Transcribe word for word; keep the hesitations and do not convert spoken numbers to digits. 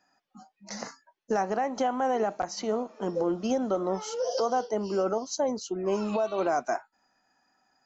La gran llama de la pasión envolviéndonos toda temblorosa en su lengua dorada.